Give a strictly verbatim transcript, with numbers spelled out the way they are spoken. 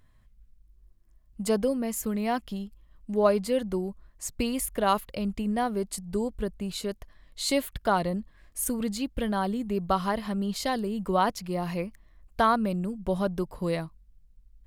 ਜਦੋਂ ਮੈਂ ਸੁਣਿਆ ਕੀ ਵੋਏਜਰ ਦੋ ਸਪੇਸ-ਕਰਾਫਟ ਐਂਟੀਨਾ ਵਿੱਚ ਦੋ ਪ੍ਰਤੀਸ਼ਤ ਸ਼ਿਫਟ ਕਾਰਨ ਸੂਰਜੀ ਪ੍ਰਣਾਲੀ ਦੇ ਬਾਹਰ ਹਮੇਸ਼ਾ ਲਈ ਗੁਆਚ ਗਿਆ ਹੈ ਤਾਂ ਮੈਨੂੰ ਬਹੁਤ ਦੁੱਖ ਹੋਇਆ।